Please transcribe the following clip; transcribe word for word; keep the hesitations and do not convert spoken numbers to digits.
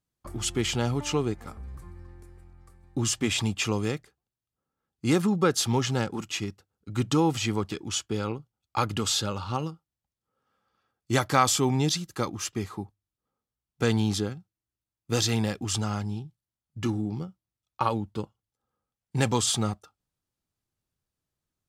úspěšného člověka. Úspěšný člověk? Je vůbec možné určit, kdo v životě uspěl a kdo selhal? Jaká jsou měřítka úspěchu? Peníze? Veřejné uznání? Dům? Auto? Nebo snad